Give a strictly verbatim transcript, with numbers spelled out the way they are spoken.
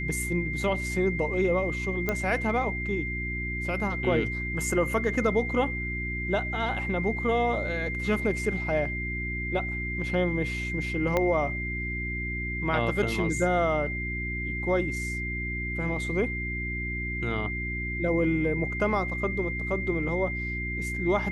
بس بسرعه السنين الضوئيه بقى والشغل ده، ساعتها بقى اوكي، ساعتها كويس. امم بس لو فجاه كده بكره، لا احنا بكره آه، اكتشفنا اكسير الحياه، لا مش هي مش مش اللي هو، ما اه اعتقدش فاهم ان قصدي. ده كويس. فاهم اقصد ايه؟ اه لو المجتمع تقدم التقدم اللي هو الس- الواحد